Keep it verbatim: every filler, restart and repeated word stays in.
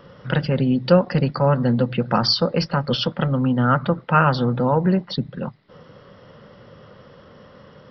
preferito, che ricorda il doppio passo, è stato soprannominato Paso Doble Triplo.